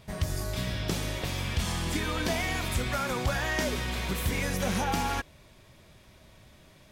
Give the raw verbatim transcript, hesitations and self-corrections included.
You live to run away, but fears the heart.